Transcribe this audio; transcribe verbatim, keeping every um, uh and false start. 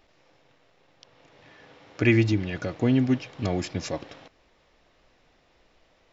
приведи мне какой нибудь научный факт